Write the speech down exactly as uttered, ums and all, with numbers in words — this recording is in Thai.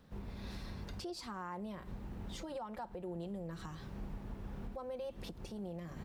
ที่ช้าเนี่ยช่วยย้อนกลับไปดูนิดนึงนะคะว่าไม่ได้ผิดที่นิน่า